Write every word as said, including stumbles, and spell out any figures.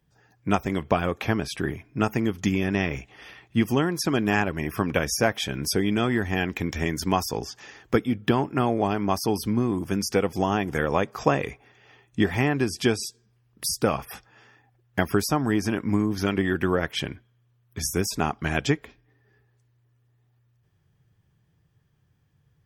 Nothing of biochemistry, nothing of D N A. You've learned some anatomy from dissection, so you know your hand contains muscles, but you don't know why muscles move instead of lying there like clay. Your hand is just stuff, and for some reason it moves under your direction. Is this not magic?